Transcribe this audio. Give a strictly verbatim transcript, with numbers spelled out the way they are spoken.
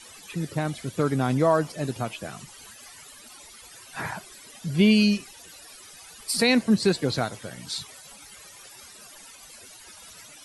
two attempts for thirty-nine yards and a touchdown. The San Francisco side of things.